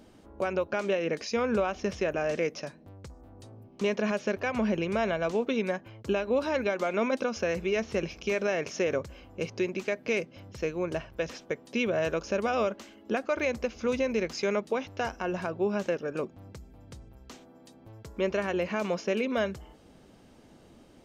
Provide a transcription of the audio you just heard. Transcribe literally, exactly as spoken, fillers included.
Cuando cambia de dirección lo hace hacia la derecha. Mientras acercamos el imán a la bobina, la aguja del galvanómetro se desvía hacia la izquierda del cero. Esto indica que, según la perspectiva del observador, la corriente fluye en dirección opuesta a las agujas del reloj. Mientras alejamos el imán,